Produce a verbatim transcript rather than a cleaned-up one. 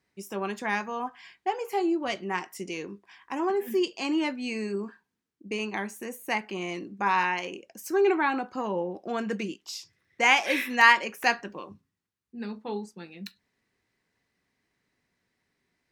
You still want to travel? Let me tell you what not to do. I don't want to see any of you being our sis second by swinging around a pole on the beach. That is not acceptable. No pole swinging.